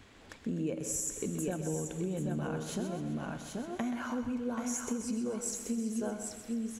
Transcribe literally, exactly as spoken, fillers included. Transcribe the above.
Yes, it's yes, about we and Marsha and Marsha and how we lost his U S visa.